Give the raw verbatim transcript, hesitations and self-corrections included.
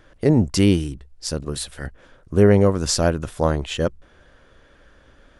"Indeed," said Lucifer, leering over the side of the flying ship.